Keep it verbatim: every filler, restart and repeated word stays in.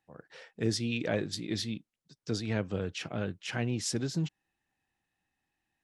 Or is he? Uh, is he? Is he? Does he have a, Ch- a Chinese citizenship?